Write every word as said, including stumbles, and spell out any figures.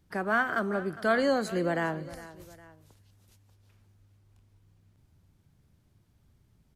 Acabar amb la victòria dels liberals.